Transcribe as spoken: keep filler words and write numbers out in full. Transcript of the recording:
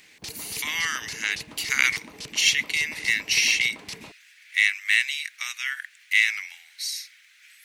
The farm had cattle, chicken and sheep, and many other animals.